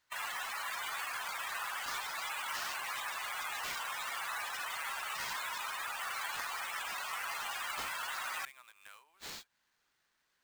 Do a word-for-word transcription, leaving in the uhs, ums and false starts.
On the nose.